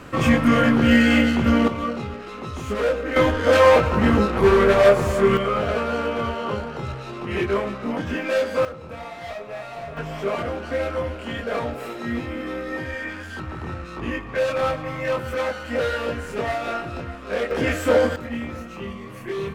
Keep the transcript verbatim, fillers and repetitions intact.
Te dormindo sobre o próprio coração e não pude levantá-la. Choro pelo que não fiz e pela minha fraqueza, é que sou triste.